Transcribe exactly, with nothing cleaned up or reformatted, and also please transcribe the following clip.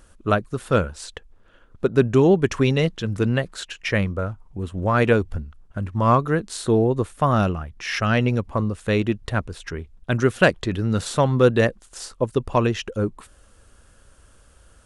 like the first, but the door between it and the next chamber was wide open, and Margaret saw the firelight shining upon the faded tapestry and reflected in the sombre depths of the polished oak.